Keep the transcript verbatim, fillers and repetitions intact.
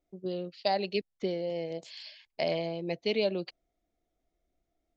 وبالفعل جِبت آآ material وك